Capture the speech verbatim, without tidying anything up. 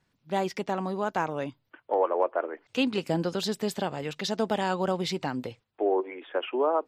Brais, que tal? Moi boa tarde. Hola, boa tarde. Que implican todos estes traballos? Que se atopará agora o visitante? Pois a súa